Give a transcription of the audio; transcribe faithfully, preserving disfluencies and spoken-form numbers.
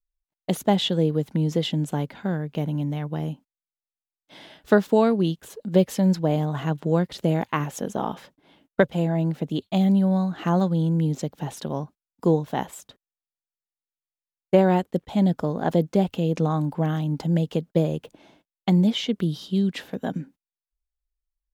especially with musicians like her getting in their way. For four weeks, Vixen's Wail have worked their asses off, preparing for the annual Halloween music festival, Ghoulfest. They're at the pinnacle of a decade-long grind to make it big, and this should be huge for them.